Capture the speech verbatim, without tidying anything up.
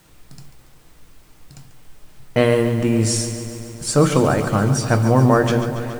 And these social icons have more margin